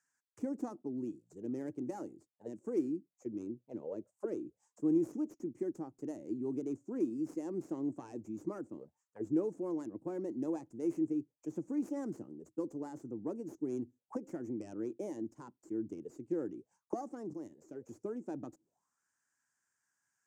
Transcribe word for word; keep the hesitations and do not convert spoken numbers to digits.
Pure Talk believes in American values, and that free should mean, you know, like free. So when you switch to Pure Talk today, you'll get a free Samsung five G smartphone. There's no four-line requirement, no activation fee, just a free Samsung that's built to last with a rugged screen, quick-charging battery, and top-tier data security. Qualifying plan starts just thirty-five bucks.